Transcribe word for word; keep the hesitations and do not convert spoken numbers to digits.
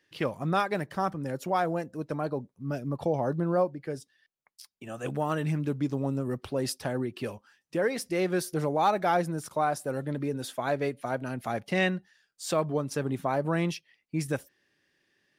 kill. I'm not going to comp him there. That's why I went with the Michael M- Mecole Hardman route, because, you know, they wanted him to be the one that replaced Tyreek Hill. Darius Davis, there's a lot of guys in this class that are going to be in this five eight, five nine, five ten, sub one seventy-five range. He's the